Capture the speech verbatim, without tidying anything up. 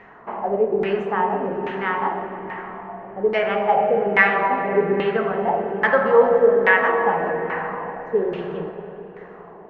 അതൊരു ഡിവൈസാണ്, മെഷീനാണ്. അതിൽ രണ്ടറ്റം ഉണ്ടായിട്ടും ഒരു ബ്ലേഡുമുണ്ട്. അത് ഉപയോഗിച്ചുകൊണ്ടാണ് പണി ചെയ്തിരിക്കുന്നത്.